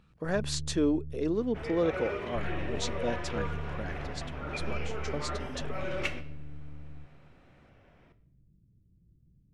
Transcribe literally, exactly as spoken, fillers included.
perhaps too a little political art which at that time he practiced was much trusted to.